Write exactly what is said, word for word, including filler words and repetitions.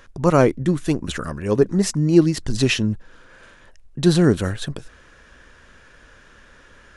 But I do think, Mister Armadale, that Miss Neely's position deserves our sympathy.